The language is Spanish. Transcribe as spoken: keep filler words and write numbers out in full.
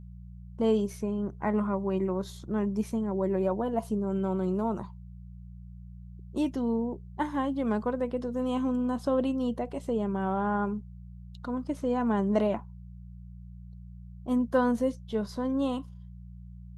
le dicen a los abuelos, no dicen abuelo y abuela, sino nono y nona. Y tú, ajá, yo me acordé que tú tenías una sobrinita que se llamaba, ¿cómo es que se llama? Andrea. Entonces yo soñé